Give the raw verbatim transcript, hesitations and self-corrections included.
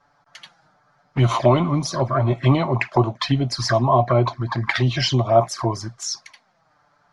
Wir freuen uns auf eine enge und produktive Zusammenarbeit mit dem griechischen Ratsvorsitz.